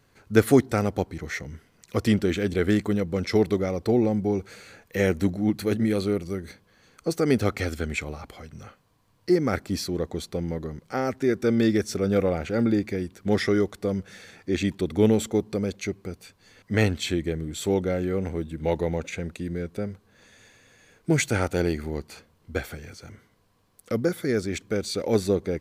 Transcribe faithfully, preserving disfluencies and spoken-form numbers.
De fogytán a papírosom. A tinta is egyre vékonyabban csordogál a tollamból, eldugult vagy mi az ördög. Aztán mintha kedvem is alább hagyna. Én már kiszórakoztam magam, átéltem még egyszer a nyaralás emlékeit, mosolyogtam, és itt-ott gonoszkodtam egy csöppet. Mentségemül szolgáljon, hogy magamat sem kíméltem. Most tehát elég volt, befejezem. A befejezést persze azzal kell